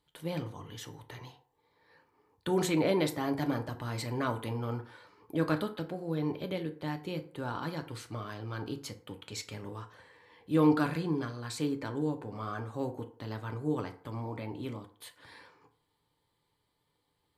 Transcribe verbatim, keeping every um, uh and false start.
velvollisuuteni. Tunsin ennestään tämän tapaisen nautinnon, joka totta puhuen edellyttää tiettyä ajatusmaailman itsetutkiskelua, jonka rinnalla siitä luopumaan houkuttelevan huolettomuuden ilot